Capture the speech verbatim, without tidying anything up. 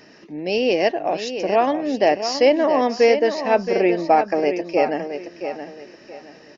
Mear as strannen dêr't sinneoanbidders har brúnbakke litte kinne.